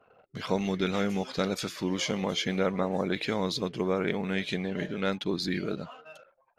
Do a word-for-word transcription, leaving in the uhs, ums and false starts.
می خوام مدل های مختلف فروش ماشین در ممالک آزاد رو برای اونایی که نمی دونن توضیح بدم.